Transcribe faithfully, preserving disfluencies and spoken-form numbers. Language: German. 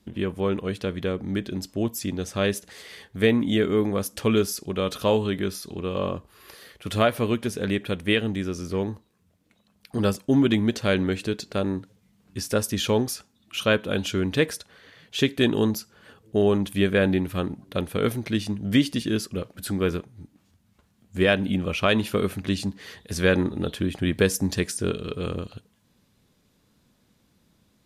wir wollen euch da wieder mit ins Boot ziehen. Das heißt, wenn ihr irgendwas Tolles oder Trauriges oder total Verrücktes erlebt habt während dieser Saison und das unbedingt mitteilen möchtet, dann ist das die Chance. Schreibt einen schönen Text, schickt den uns und wir werden den dann veröffentlichen. Wichtig ist, oder beziehungsweise werden ihn wahrscheinlich veröffentlichen. Es werden natürlich nur die besten Texte äh,